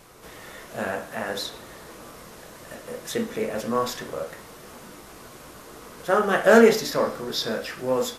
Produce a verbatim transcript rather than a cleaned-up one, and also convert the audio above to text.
uh, as uh, simply as a masterwork. Some of my earliest historical research was